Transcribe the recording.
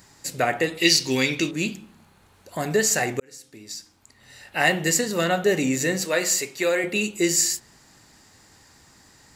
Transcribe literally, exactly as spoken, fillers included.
This battle is going to be on the cyberspace. And this is one of the reasons why security is